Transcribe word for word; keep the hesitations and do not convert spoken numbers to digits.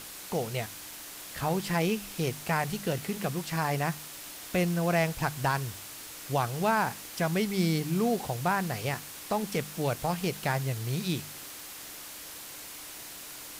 โกะเนี่ยเขาใช้เหตุการณ์ที่เกิดขึ้นกับลูกชายนะเป็นแรงผลักดันหวังว่าจะไม่มีลูกของบ้านไหนอ่ะต้องเจ็บปวดเพราะเหตุการณ์อย่างนี้อีก